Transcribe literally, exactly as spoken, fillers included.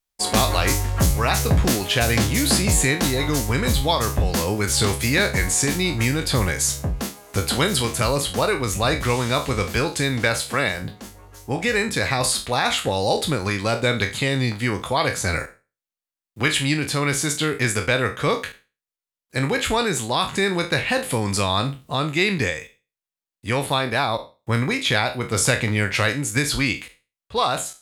Spotlight, we're at the pool chatting U C San Diego women's water polo with Sofia and Sydney Munatonis. The twins will tell us what it was like growing up with a built-in best friend. We'll get into how Splashball ultimately led them to Canyon View Aquatic Center. Which Munatonis sister is the better cook? And which one is locked in with the headphones on on game day? You'll find out when we chat with the second-year Tritons this week. Plus,